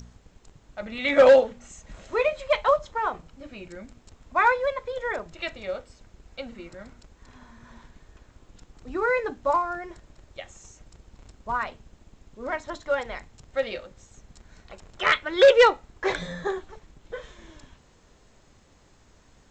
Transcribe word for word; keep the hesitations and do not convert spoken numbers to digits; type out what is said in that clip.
I've been eating oats. Where did you get oats from? The feed room. Why were you in the feed room? To get the oats. In the feed room. You were in the barn? Yes. Why? We weren't supposed to go in there. For the oats. I can't believe you!